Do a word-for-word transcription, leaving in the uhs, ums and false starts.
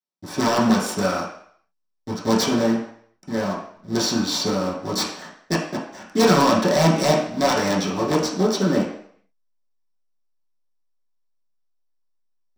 film with, uh, with what's her name? Yeah, Missus Uh, what's, you know, and, and, not Angela, what's, what's her name?